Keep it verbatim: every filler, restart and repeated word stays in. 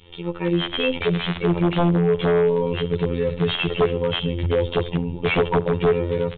Wokaliści, ten system kluczowy to, żeby to jasność świetnego właśnie gwiazdowskim wyśrodku kultury wyraz